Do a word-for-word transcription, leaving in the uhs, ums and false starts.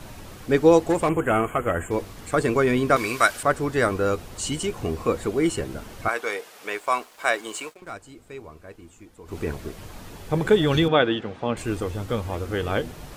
美国国防部长哈格尔说，朝鲜官员应当明白，发出这样的袭击恐吓是危险的。他还对美方派隐形轰炸机飞往该地区作出辩护。他们可以用另外的一种方式走向更好的未来。